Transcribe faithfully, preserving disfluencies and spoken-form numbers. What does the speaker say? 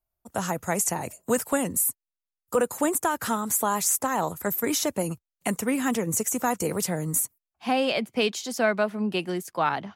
the high price tag with Quince. Go to quince.com slash style for free shipping and three sixty-five day returns. Hey, it's Paige DeSorbo from Giggly Squad.